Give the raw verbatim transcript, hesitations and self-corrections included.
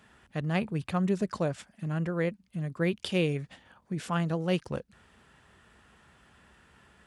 At night we come to the cliff, and under it, in a great cave, we find a lakelet.